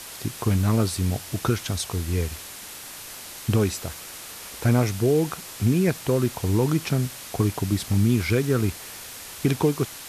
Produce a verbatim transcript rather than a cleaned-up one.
koje nalazimo u kršćanskoj vjeri. Doista, taj naš Bog nije toliko logičan koliko bismo mi željeli ili koliko